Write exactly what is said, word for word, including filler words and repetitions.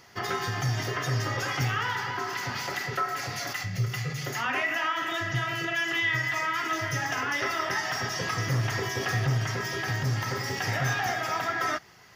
अरे रामचंद्र ने पान चढ़ायो